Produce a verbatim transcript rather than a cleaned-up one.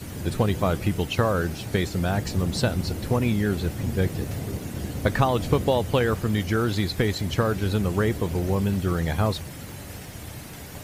The twenty-five people charged face a maximum sentence of twenty years if convicted. A college football player from New Jersey is facing charges in the rape of a woman during a house